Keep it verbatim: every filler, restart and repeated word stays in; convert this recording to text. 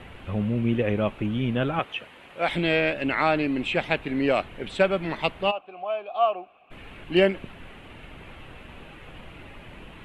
هموم العراقيين العطشة. احنا نعاني من شحة المياه بسبب محطات المياه الآرو، لأن